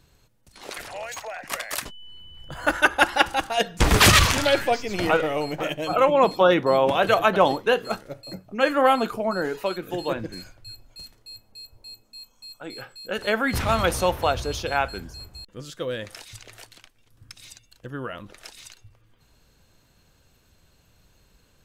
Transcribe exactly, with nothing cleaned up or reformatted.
You're my fucking hero, I, man. I, I don't want to play, bro. I don't. I don't. That, I'm not even around the corner. It fucking full blinds me. I, that, every time I self flash, that shit happens. Let's just go A. Every round.